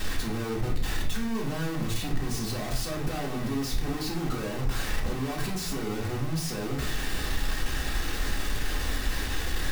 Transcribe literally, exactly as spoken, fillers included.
to wear, but turning around a few paces off, saw Diamond gaze into the girl, and walking slower, heard him say,